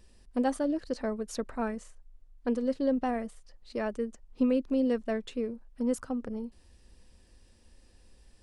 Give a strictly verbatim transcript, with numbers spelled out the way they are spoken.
And as I looked at her with surprise, and a little embarrassed, she added, "He made me live there too, in his company."